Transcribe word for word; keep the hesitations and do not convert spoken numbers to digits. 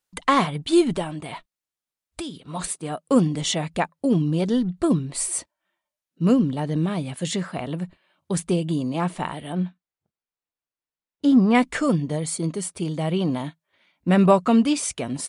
Erbjudande. Det måste jag undersöka omedelbums, mumlade Maja för sig själv och steg in i affären. Inga kunder syntes till där inne, men bakom disken